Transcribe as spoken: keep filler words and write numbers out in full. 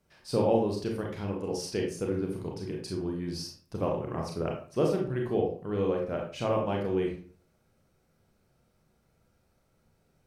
So all those different kind of little states that are difficult to get to, we'll use development routes for that. So that's been pretty cool. I really like that. Shout out Michael Lee.